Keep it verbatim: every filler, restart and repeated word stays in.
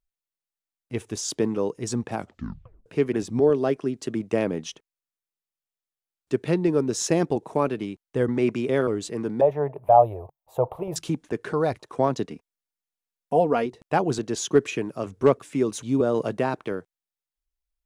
If the spindle is impacted, the pivot is more likely to be damaged. Depending on the sample quantity, there may be errors in the measured value, so please keep the correct quantity. Alright, that was a description of Brookfield's U L adapter.